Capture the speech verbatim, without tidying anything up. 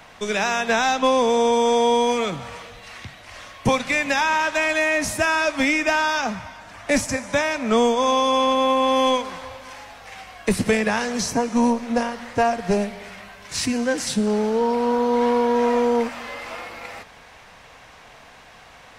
Gran amor, porque nada en esta vida es eterno. Esperanza alguna tarde sin razón.